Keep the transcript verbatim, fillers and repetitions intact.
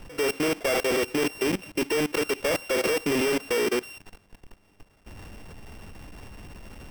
dos mil quatre a dos mil cinc i té un pressupost per dos milions d'euros.